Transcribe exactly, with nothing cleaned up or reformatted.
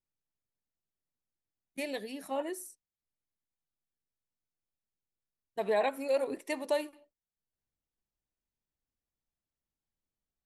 تلغيه خالص؟ طب يعرفوا يقروا ويكتبوا طيب؟